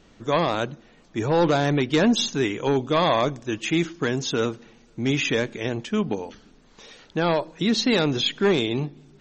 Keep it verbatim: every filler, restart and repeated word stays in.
God, behold, I am against thee, O Gog, the chief prince of Meshech and Tubal. Now, you see on the screen